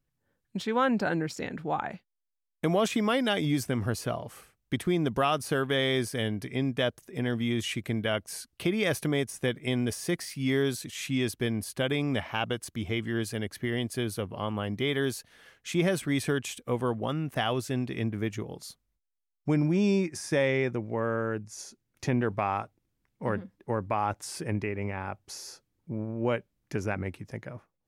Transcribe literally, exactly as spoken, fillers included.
and she wanted to understand why. And while she might not use them herself, between the broad surveys and in-depth interviews she conducts, Katie estimates that in the six years she has been studying the habits, behaviors, and experiences of online daters, she has researched over one thousand individuals. When we say the words Tinder bot or mm-hmm. or bots and dating apps, what does that make you think of?